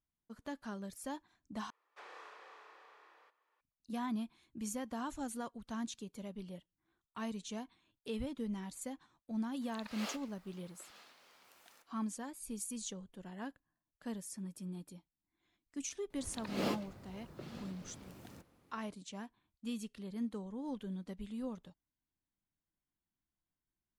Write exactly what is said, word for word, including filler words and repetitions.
kalırsa daha yani bize daha fazla utanç getirebilir. Ayrıca eve dönerse ona yardımcı olabiliriz. Hamza sessizce oturarak karısını dinledi. Güçlü bir savunma ortaya koymuştu. Ayrıca dediklerin doğru olduğunu da biliyordu.